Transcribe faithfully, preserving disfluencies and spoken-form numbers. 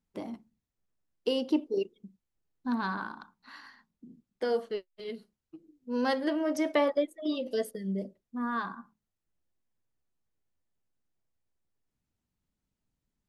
हैं, एक ही पेट। हाँ, तो फिर मतलब मुझे पहले से ही पसंद है। हाँ।